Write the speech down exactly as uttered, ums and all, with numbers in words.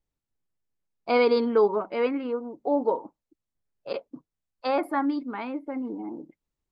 Evelyn Lugo, Evelyn Hugo. E- esa misma, esa niña.